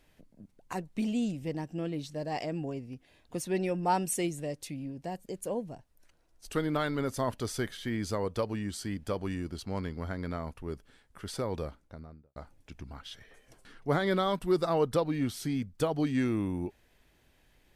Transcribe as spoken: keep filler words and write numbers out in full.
I believe and acknowledge that I am worthy. Because when your mom says that to you, that it's over. It's twenty-nine minutes after six. She's our W C W this morning. We're hanging out with Griselda Kananda Dudumashe. We're hanging out with our W C W.